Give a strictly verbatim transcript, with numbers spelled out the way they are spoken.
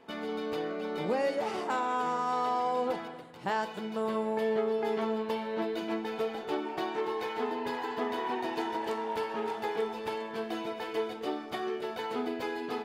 where you howl at the moon.